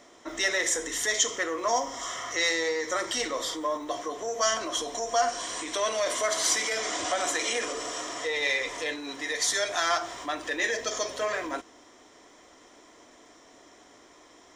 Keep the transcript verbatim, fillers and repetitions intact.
Tiene satisfechos, pero no eh, tranquilos. Nos, nos preocupa, nos ocupa y todos los esfuerzos siguen, van a seguir eh, en dirección a mantener estos controles.